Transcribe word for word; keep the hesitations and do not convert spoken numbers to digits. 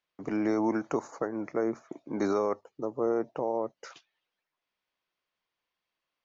We'll be able to find life in desert the way I thought.